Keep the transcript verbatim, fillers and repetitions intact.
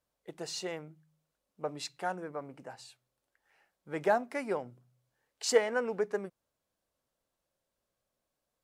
את השם במשכן ובמקדש. וגם כיום, כשאין לנו בית המקדש,